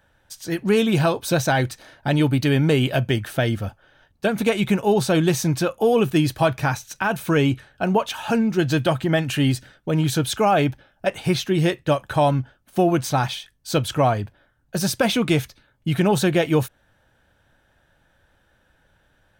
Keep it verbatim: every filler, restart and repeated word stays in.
It really helps us out, and you'll be doing me a big favour. Don't forget you can also listen to all of these podcasts ad-free and watch hundreds of documentaries when you subscribe at historyhit.com forward slash subscribe. As a special gift, you can also get your